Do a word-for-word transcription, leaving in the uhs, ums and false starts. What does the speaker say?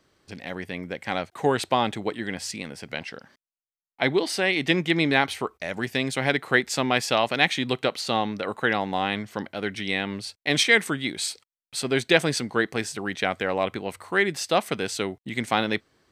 and everything that kind of correspond to what you're going to see in this adventure. I will say it didn't give me maps for everything, so I had to create some myself and actually looked up some that were created online from other G Ms and shared for use. So there's definitely some great places to reach out there. A lot of people have created stuff for this, so you can find that they